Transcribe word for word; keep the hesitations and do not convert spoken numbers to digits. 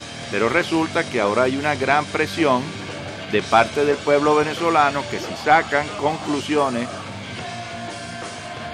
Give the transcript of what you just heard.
Pero resulta que ahora hay una gran presión de parte del pueblo venezolano que si sacan conclusiones